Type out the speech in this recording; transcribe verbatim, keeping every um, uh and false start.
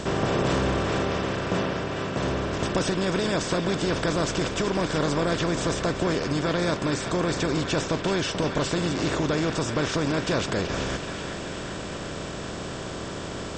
В последнее время события в казахских тюрьмах разворачиваются с такой невероятной скоростью и частотой, что проследить их удается с большой натяжкой.